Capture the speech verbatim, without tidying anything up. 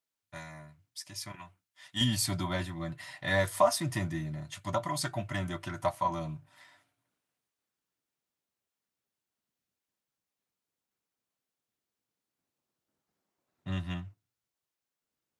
É, esqueci o nome. Isso, do Bad Bunny. É fácil entender, né? Tipo, dá pra você compreender o que ele tá falando. Uhum.